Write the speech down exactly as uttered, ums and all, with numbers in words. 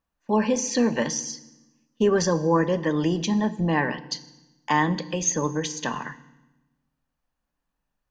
For his service, he was awarded the Legion of Merit and a Silver Star.